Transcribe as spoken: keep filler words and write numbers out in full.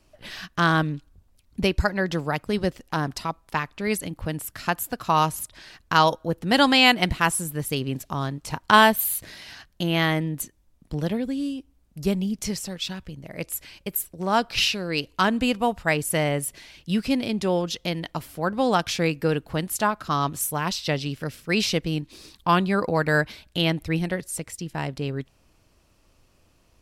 Um, They partner directly with um, top factories, and Quince cuts the cost out with the middleman and passes the savings on to us. And literally, you need to start shopping there. It's it's luxury, unbeatable prices. You can indulge in affordable luxury. Go to quince.com slash judgy for free shipping on your order and three hundred sixty-five day return.